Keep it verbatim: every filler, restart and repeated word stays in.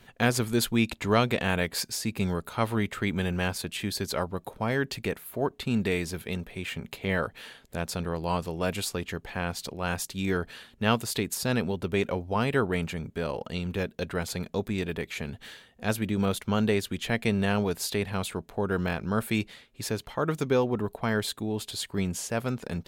As of this week, drug addicts seeking recovery treatment in Massachusetts are required to get fourteen days of inpatient care. That's under a law the legislature passed last year. Now the state Senate will debate a wider-ranging bill aimed at addressing opiate addiction. As we do most Mondays, we check in now with State House reporter Matt Murphy. He says part of the bill would require schools to screen seventh and